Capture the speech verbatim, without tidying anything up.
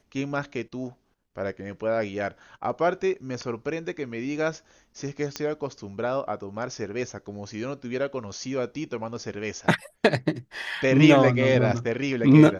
¿Quién más que tú para que me pueda guiar? Aparte, me sorprende que me digas si es que estoy acostumbrado a tomar cerveza, como si yo no te hubiera conocido a ti tomando cerveza. Terrible No, que no, no, eras, no. terrible que No, eras.